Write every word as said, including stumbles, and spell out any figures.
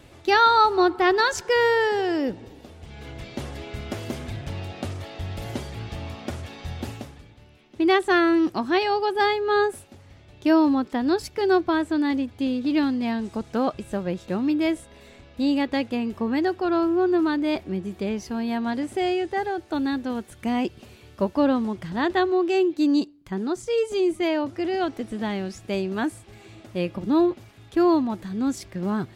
今日も楽しく。皆さんおはようございます。今日も楽しくのパーソナリティひろんねあんこと磯部ひろみです。新潟県米どころ魚沼でメディテーションやマルセイユタロットなどを使い、心も体も元気に楽しい人生を送るお手伝いをしています。えー、この今日も楽しくは